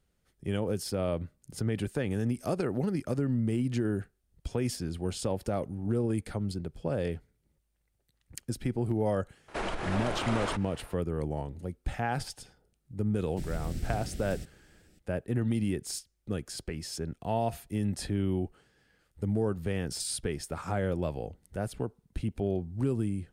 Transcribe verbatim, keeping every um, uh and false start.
You know, it's uh, it's a major thing. And then the other, one of the other major places where self-doubt really comes into play is people who are much, much, much further along, like past the middle ground, past that that intermediate like space and off into the more advanced space, the higher level. That's where people really